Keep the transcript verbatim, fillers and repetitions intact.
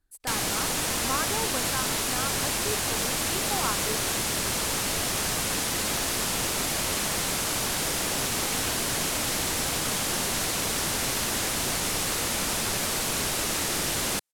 વિસ્તારમાં માનવ વસાહતના અસ્તિત્વને ટેકો આપ્યો છે.